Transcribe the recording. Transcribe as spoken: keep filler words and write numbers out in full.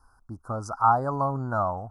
because I alone know